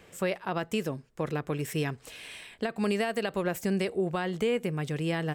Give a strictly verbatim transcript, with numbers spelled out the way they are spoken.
fue abatido por la policía. La comunidad de la población de Ubalde, de mayoría